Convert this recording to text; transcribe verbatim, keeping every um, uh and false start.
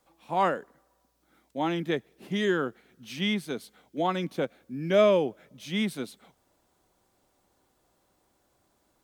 heart, wanting to hear Jesus, wanting to know Jesus.